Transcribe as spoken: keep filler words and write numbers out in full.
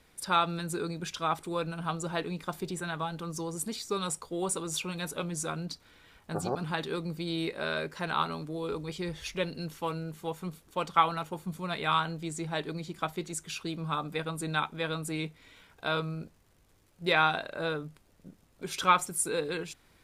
haben, wenn sie irgendwie bestraft wurden. Dann haben sie halt irgendwie Graffitis an der Wand und so. Es ist nicht besonders groß, aber es ist schon ganz amüsant. Dann Aha. sieht man halt irgendwie, äh, keine Ahnung, wo irgendwelche Studenten von vor, fünf, vor dreihundert, vor fünfhundert Jahren, wie sie halt irgendwelche Graffitis geschrieben haben, während sie, na, während sie ähm, ja, äh, Strafsitz, äh,